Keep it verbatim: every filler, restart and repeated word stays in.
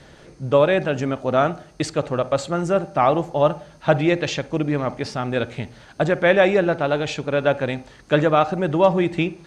दौरे तर्जुमे कुरान, इसका थोड़ा पस मंज़र, तारुफ़ और हदिये तशक्कुर भी हम आपके सामने रखें। अच्छा, पहले आइए अल्लाह ताला का शुक्र अदा करें। कल जब आखिर में दुआ हुई थी